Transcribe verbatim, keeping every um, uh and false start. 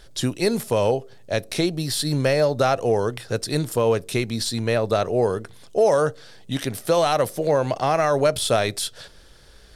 to info at k b c mail dot org. That's info at k b c mail dot org. Or you can fill out a form on our website